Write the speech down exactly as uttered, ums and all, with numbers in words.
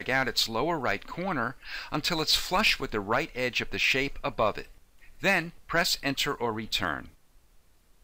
out its lower right corner until it's flush with the right edge of the shape above it. Then press Enter or Return.